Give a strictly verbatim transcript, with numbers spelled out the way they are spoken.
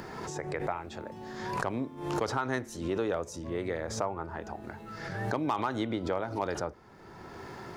食嘅單出嚟。咁個餐廳自己都有自己嘅收銀系統嘅。咁慢慢演變咗咧，我哋就